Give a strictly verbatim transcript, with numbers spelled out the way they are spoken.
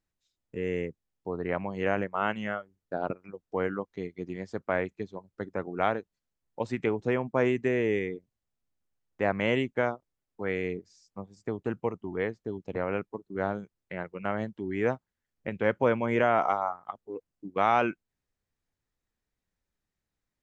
Eh, Podríamos ir a Alemania, visitar los pueblos que, que tiene ese país que son espectaculares. O si te gusta ya un país de, de América, pues no sé si te gusta el portugués, te gustaría hablar portugués en alguna vez en tu vida. Entonces podemos ir a, a a Portugal.